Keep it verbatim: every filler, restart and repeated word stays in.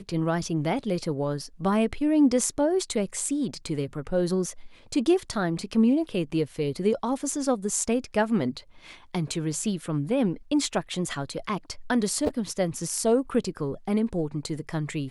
in writing that letter was by appearing disposed to accede to their proposals, to give time to communicate the affair to the officers of the state government, and to receive from them instructions how to act under circumstances so critical and important to the country.